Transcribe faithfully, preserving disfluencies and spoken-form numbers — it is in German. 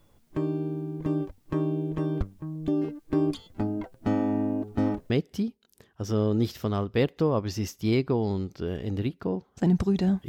Metti, also nicht von Alberto, aber es ist Diego und äh, Enrico. Seine Brüder.